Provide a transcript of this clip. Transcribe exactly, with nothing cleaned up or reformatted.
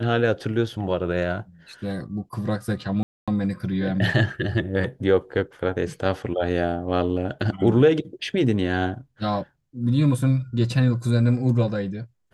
Hala hatırlıyorsun bu arada ya. İşte bu kıvrak zekam beni kırıyor Emre. Evet, yok yok Fırat, estağfurullah ya valla. Ha. Urla'ya gitmiş miydin ya? Ya biliyor musun geçen yıl kuzenim Urla'daydı.